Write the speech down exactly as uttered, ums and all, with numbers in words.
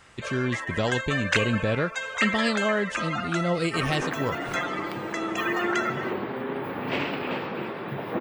pitchers developing and getting better, and by and large, and you know, it, it hasn't worked.